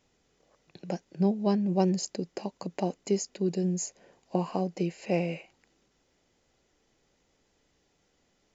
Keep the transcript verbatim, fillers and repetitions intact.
but no one wants to talk about these students or how they fare